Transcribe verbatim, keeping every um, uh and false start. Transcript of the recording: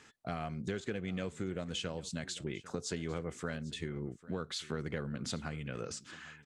um, there's going to be no food on the shelves next week. Let's say you have a friend who works for the government and somehow you know this.